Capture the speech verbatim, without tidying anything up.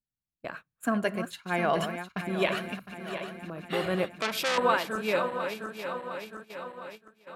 Yeah, sounds like a child. Yeah. Yeah. I'm like, "Well, then it for sure was you."